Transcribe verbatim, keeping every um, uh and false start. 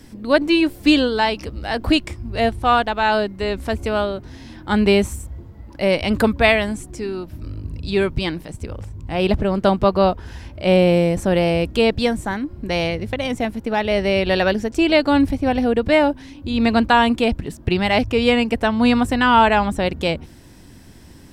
What do you feel like? A quick uh, thought about the festival on this uh, in comparison to European festivals. Ahí les pregunto un poco eh, sobre qué piensan de diferencia en festivales de Lollapalooza Chile con festivales europeos, y me contaban que es primera vez que vienen, que están muy emocionados. Ahora vamos a ver qué